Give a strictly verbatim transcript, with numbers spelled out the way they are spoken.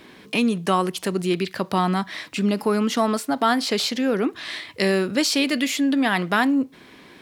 en iddialı kitabı diye bir kapağına cümle koyulmuş olmasına ben şaşırıyorum. Ee, ve şeyi de düşündüm, yani ben